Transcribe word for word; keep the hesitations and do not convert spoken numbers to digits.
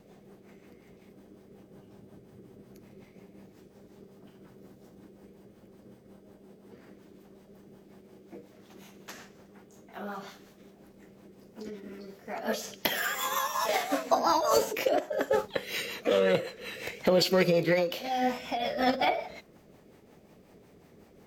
Oh, gross. Oh, God. How much more can you drink? Uh, okay.